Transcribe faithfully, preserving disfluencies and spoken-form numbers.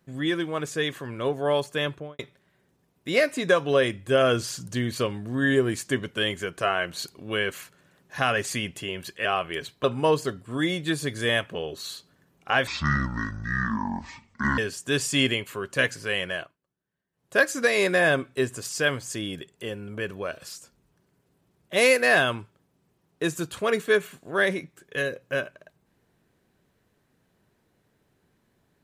really want to say from an overall standpoint, the N C double A does do some really stupid things at times with how they seed teams, obvious. But most egregious examples I've seen in years is this seeding for Texas A and M. Texas A and M is the seventh seed in the Midwest. A and M is the twenty-fifth ranked. Uh, uh,